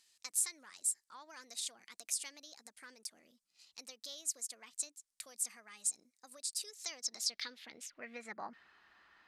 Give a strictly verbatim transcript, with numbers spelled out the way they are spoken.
At sunrise, all were on the shore at the extremity of the promontory, and their gaze was directed towards the horizon, of which two-thirds of the circumference were visible.